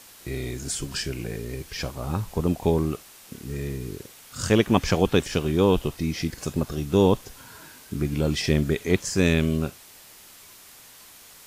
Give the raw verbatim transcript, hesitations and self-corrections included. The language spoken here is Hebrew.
זה סוג של פשרה. קודם כל, חלק מהפשרות האפשריות אותי אישית קצת מטרידות, בגלל שהן בעצם